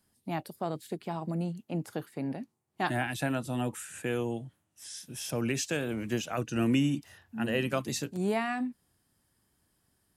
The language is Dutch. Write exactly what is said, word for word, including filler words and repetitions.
ja, toch wel dat stukje harmonie in terugvinden. Ja. Ja, en zijn dat dan ook veel solisten? Dus autonomie aan de ene kant is het... Ja,